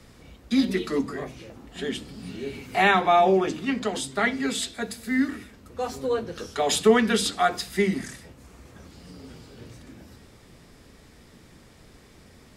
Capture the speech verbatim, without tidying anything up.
Eten juist. En waar holen geen kastanjes uit vuur? Kastoenders. Kastoenders uit vuur.